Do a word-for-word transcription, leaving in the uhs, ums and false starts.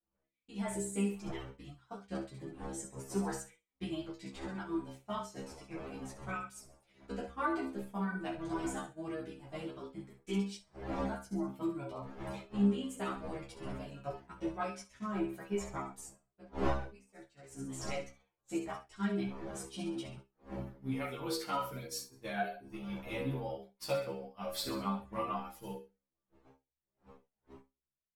He has a safety net being hooked up to the municipal source, being able to turn on the faucets to irrigate his crops. But the part of the farm that relies on water being available in the ditch, well, that's more vulnerable. He needs that water to be available at the right time for his crops. But researchers in the state say that timing is changing. We have the most confidence that the annual cycle of snow melt runoff will